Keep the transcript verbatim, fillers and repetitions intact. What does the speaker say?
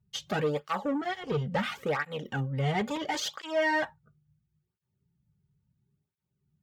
طريقهما للبحث عن الأولاد الأشقياء.